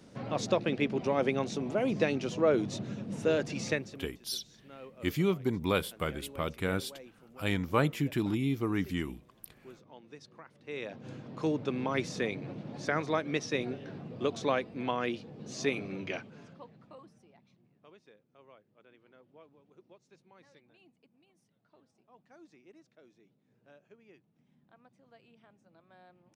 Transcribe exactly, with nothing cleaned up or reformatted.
are stopping people driving on some very dangerous roads, thirty centimeters. If you have been blessed by this podcast, I invite you to leave a review. Was on this craft here called the MySing. Sounds like missing, looks like My Sing. It's called Cozy, actually. Oh, is it? Oh, right. I don't even know. What, what, what's this MySing no, it then? Means, it means cozy. Oh, cozy. It is cozy. Uh, who are you? I'm Matilda E. Hansen. I'm um,